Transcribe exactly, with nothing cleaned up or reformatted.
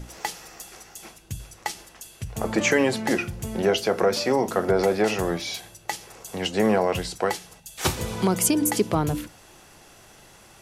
А ты чего не спишь? Я же тебя просил, когда я задерживаюсь, не жди меня, ложись спать. Максим Степанов.